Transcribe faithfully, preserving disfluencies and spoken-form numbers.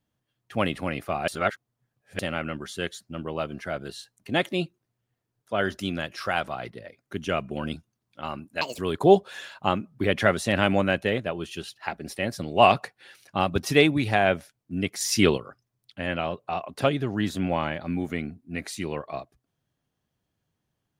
twenty twenty-five. So actually, ten, I have number six, number eleven, Travis Konechny. Flyers deem that Travi Day. Good job, Borny. Um, that was really cool. Um, we had Travis Sanheim on that day. That was just happenstance and luck. Uh, but today we have Nick Seeler. And I'll, I'll tell you the reason why I'm moving Nick Seeler up.